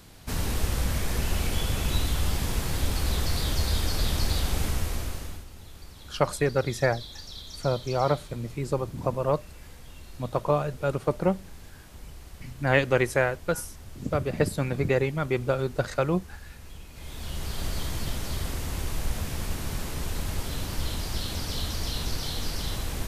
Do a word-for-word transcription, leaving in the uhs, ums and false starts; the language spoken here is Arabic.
شخص يقدر يساعد، فبيعرف ان في ضابط مخابرات متقاعد بقاله فترة هيقدر يساعد، بس فبيحسوا ان في جريمة بيبدأوا يتدخلوا.